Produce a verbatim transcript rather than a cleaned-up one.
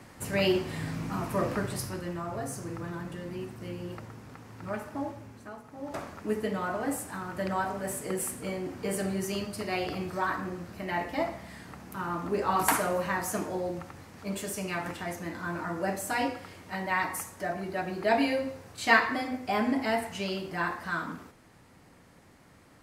Three, uh, for a purchase for the Nautilus, so we went underneath the North Pole, South Pole with the Nautilus. Uh, the Nautilus is in is a museum today in Groton, Connecticut. Um, we also have some old interesting advertisement on our website, and that's w w w dot chapman m f g dot com.